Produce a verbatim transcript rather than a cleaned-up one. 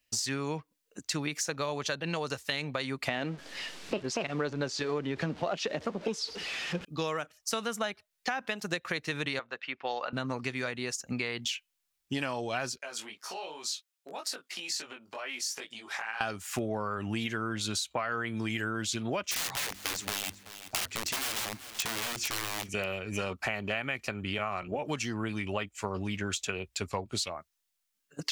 zoo two weeks ago, which I didn't know was a thing, but you can. There's cameras in a zoo and you can watch animals go around. So there's like, tap into the creativity of the people and then they'll give you ideas to engage. You know, as as we close, what's a piece of advice that you have for leaders, aspiring leaders, and what as we uh, continue to move through the, the pandemic and beyond? What would you really like for leaders to, to focus on?